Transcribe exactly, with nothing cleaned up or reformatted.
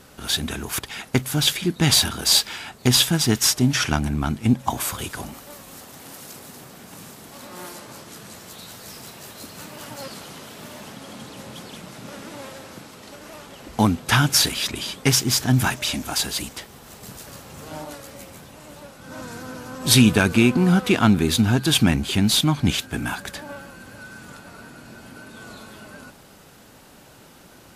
in der Luft. Etwas viel Besseres. Es versetzt den Schlangenmann in Aufregung. Und tatsächlich, es ist ein Weibchen, was er sieht. Sie dagegen hat die Anwesenheit des Männchens noch nicht bemerkt.